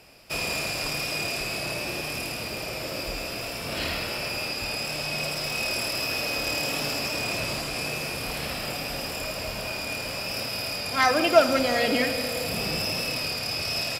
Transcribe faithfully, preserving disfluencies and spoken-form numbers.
Alright, we're gonna go and bring her in here.